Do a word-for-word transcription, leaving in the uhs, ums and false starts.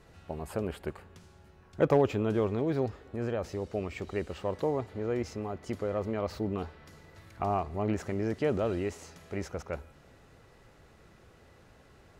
полноценный штык. Это очень надежный узел, не зря с его помощью крепят швартовы, независимо от типа и размера судна. А в английском языке даже есть присказка